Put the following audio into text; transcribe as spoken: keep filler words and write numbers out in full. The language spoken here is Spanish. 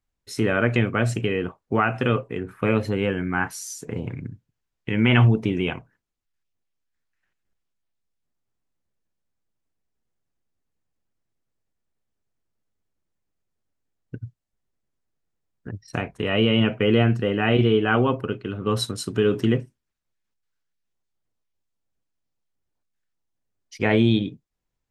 Sí, la verdad que me parece que de los cuatro, el fuego sería el más, eh, el menos útil, digamos. Exacto, y ahí hay una pelea entre el aire y el agua porque los dos son súper útiles. Así que ahí.